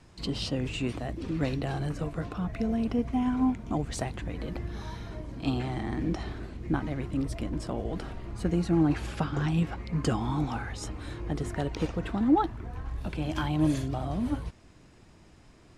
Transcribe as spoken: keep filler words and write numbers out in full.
Just shows you that Rae Dunn is overpopulated now, oversaturated, and not everything's getting sold. So these are only five dollars. I just gotta pick which one I want. Okay, I am in love